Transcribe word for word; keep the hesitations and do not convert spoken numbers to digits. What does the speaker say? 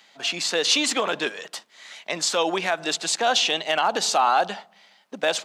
But she says she's going to do it. And so we have this discussion, and I decide the best